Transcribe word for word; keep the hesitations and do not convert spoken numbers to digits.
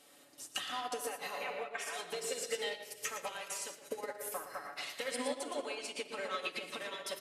How does that help? How this is going to provide support for her? There's multiple ways you can put it on. You can put it onto